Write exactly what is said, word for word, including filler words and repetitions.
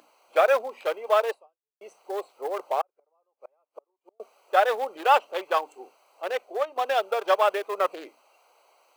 જ્યારે હું શનિવારે ઈસ્ટ કોસ્ટ રોડ પાર કરવાનો પ્રયાસ કરું છું ત્યારે હું નિરાશ થઈ જાઉં છું અને કોઈ મને અંદર જવા દેતું નથી.